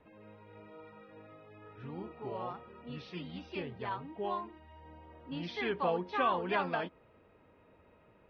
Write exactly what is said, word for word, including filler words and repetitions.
如果你是一线阳光，你是否照亮了